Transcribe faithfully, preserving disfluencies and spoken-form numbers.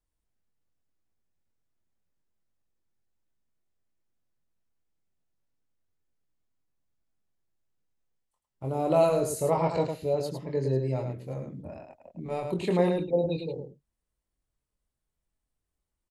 انا لا الصراحه خاف اسمع حاجه زي دي يعني، فما ما كنتش مايل للجو ده شوية.